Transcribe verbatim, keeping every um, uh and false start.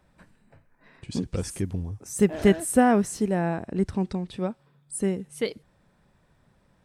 Tu sais pas ce qui est bon. Hein. C'est euh... peut-être ça aussi, la... les trente ans, tu vois. C'est... c'est...